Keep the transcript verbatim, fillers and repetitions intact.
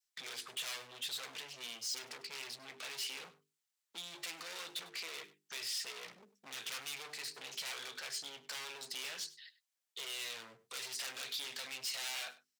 lo he escuchado en muchos hombres y siento que es muy parecido. Y tengo otro que, pues, eh, mi otro amigo que es con el que hablo casi todos los días, eh, pues estando aquí también se ha